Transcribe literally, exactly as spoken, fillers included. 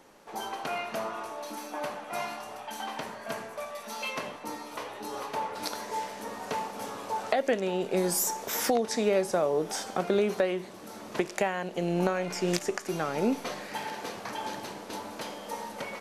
Ebony is forty years old. I believe they began in nineteen sixty-nine.